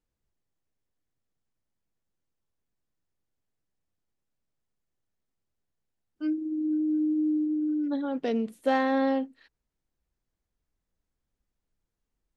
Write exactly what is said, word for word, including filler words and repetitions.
Mm, déjame pensar.